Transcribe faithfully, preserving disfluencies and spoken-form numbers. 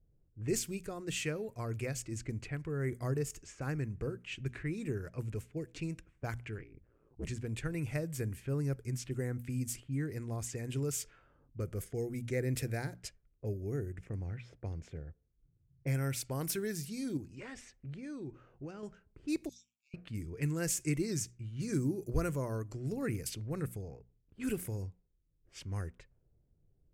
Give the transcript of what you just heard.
This week on the show, our guest is contemporary artist Simon Birch, the creator of The fourteenth Factory, which has been turning heads and filling up Instagram feeds here in Los Angeles. But before we get into that, a word from our sponsor. And our sponsor is you. Yes, you. Well, people like you, unless it is you, one of our glorious, wonderful, beautiful, smart,